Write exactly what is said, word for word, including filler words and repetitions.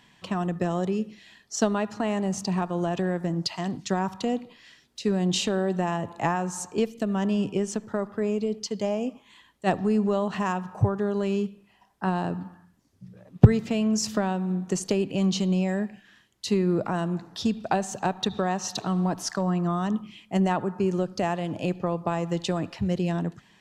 accountability. So my plan is to have a letter of intent drafted to ensure that as if the money is appropriated today, that we will have quarterly uh, briefings from the state engineer to um, keep us up to breast on what's going on, and that would be looked at in April by the Joint Committee on